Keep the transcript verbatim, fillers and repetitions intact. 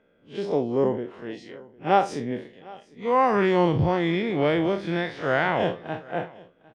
Just a little bit crazier. Not significant. You're already on the plane anyway. What's an extra hour?